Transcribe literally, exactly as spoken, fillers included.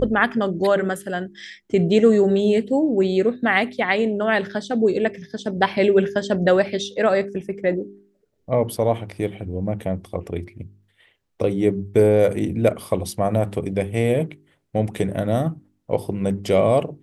تاخد معاك نجار مثلا، تديله يوميته ويروح معاك يعاين نوع الخشب ويقول لك الخشب ده حلو الخشب ده وحش. ايه رأيك في الفكرة دي؟ اه بصراحة كثير حلوة، ما كانت خاطرت لي. طيب آه، لا خلص، معناته إذا هيك ممكن أنا أخذ نجار